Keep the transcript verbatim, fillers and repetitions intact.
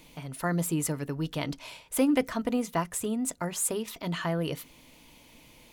and pharmacies over the weekend, saying the company's vaccines are safe and highly effective.